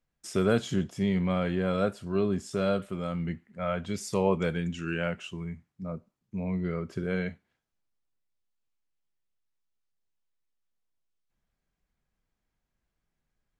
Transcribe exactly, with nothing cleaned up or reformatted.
So that's your team, uh, yeah, that's really sad for them, bec I just saw that injury actually not long ago today.